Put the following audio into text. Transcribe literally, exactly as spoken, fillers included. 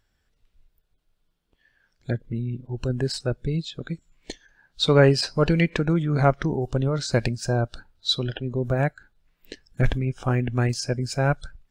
Let me open this web page. Okay, so guys, what you need to do, you have to open your settings app. So let me go back. Let me find my settings app.